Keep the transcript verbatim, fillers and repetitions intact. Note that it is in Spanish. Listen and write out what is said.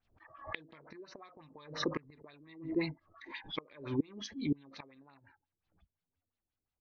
El partido estaba compuesto principalmente por Erwin y no sabe nada.